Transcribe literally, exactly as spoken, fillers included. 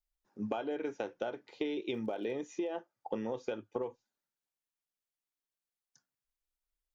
Vale resaltar que en Valencia conoce al Prof.